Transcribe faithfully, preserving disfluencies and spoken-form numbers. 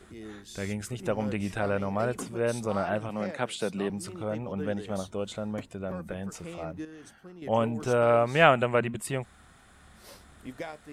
Da ging es nicht darum, digitaler Nomade zu werden, sondern einfach nur in Kapstadt leben zu können und wenn ich mal nach Deutschland möchte, dann dahin zu fahren. Und ähm, ja, und dann war die Beziehung